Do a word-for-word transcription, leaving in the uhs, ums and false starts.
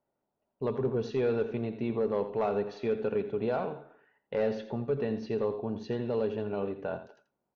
L'aprovació definitiva del Pla d'Acció Territorial és competència del Consell de la Generalitat.